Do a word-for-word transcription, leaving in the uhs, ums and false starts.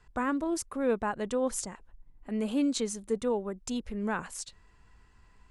Brambles grew about the doorstep, and the hinges of the door were deep in rust.